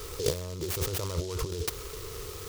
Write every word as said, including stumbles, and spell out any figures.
and it's the first time I've worked with it.